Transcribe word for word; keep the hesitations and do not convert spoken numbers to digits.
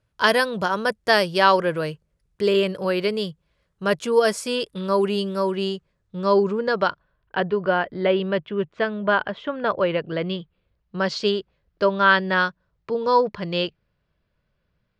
ꯑꯔꯪꯕ ꯑꯃꯇ ꯌꯥꯎꯔꯔꯣꯏ, ꯄ꯭ꯂꯦꯟ ꯑꯣꯏꯔꯅꯤ, ꯃꯆꯨ ꯑꯁꯤ ꯉꯧꯔꯤ ꯉꯧꯔꯤ ꯉꯧꯔꯨꯅꯕ ꯑꯗꯨꯒ ꯂꯩ ꯃꯆꯨ ꯆꯪꯕ ꯑꯁꯨꯝꯅ ꯑꯣꯏꯔꯛꯂꯅꯤ, ꯃꯁꯤ ꯇꯣꯉꯥꯟꯅ ꯄꯨꯉꯧ ꯐꯅꯦꯛ